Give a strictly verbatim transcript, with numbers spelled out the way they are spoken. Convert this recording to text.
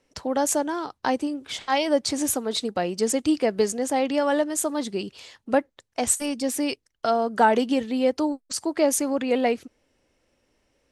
थोड़ा सा ना, आई थिंक शायद अच्छे से समझ नहीं पाई। जैसे ठीक है, बिजनेस आइडिया वाला मैं समझ गई, बट ऐसे जैसे अ, गाड़ी गिर रही है तो उसको कैसे वो रियल लाइफ